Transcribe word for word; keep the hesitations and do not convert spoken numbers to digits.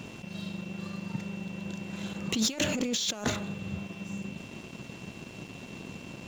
Пьер Ришар.